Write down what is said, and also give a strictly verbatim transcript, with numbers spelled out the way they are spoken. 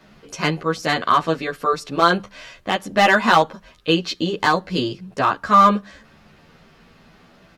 ten percent off of your first month. That's BetterHelp, H E L P dot com.